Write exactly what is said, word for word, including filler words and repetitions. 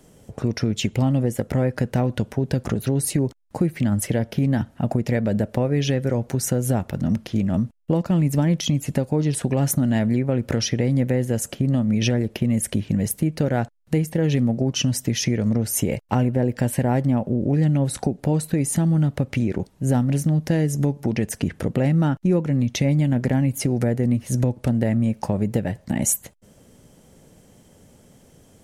uključujući planove za projekat autoputa kroz Rusiju koji finansira Kina, a koji treba da poveže Evropu sa zapadnom Kinom. Lokalni zvaničnici također su glasno najavljivali proširenje veza s Kinom i želje kineskih investitora da istraži mogućnosti širom Rusije, ali velika saradnja u Uljanovsku postoji samo na papiru. Zamrznuta je zbog budžetskih problema i ograničenja na granici uvedenih zbog pandemije kovid devetnaest.